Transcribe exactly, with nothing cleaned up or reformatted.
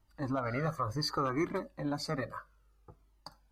Es la avenida Francisco de Aguirre en La Serena.